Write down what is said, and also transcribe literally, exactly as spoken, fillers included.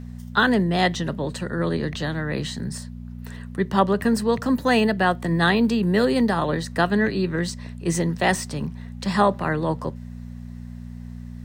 unimaginable to earlier generations. Republicans will complain about the ninety million dollars Governor Evers is investing to help our local